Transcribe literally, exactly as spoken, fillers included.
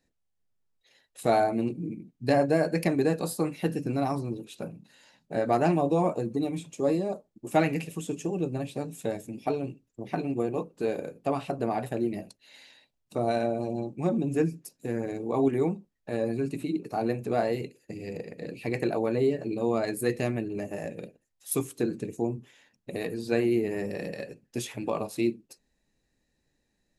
فمن ده ده ده كان بدايه اصلا حته ان انا عاوز انزل اشتغل. آه، بعدها الموضوع الدنيا مشيت شويه، وفعلا جات لي فرصه شغل ان انا اشتغل في في محل في محل موبايلات، آه، تبع حد معرفه لينا يعني. فالمهم نزلت، آه، واول يوم آه، نزلت فيه اتعلمت بقى ايه، آه، الحاجات الاوليه اللي هو ازاي تعمل آه، سوفت التليفون، آه، ازاي آه، تشحن بقى رصيد.